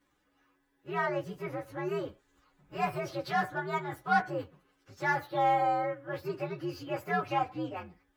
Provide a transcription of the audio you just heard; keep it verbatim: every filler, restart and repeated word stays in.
Réaliser ça se soigner. Yes, est-ce que tu as ce moment de spot? Tu sais que, moi je dis, t'as dit, c'est que c'est au que j'ai appris,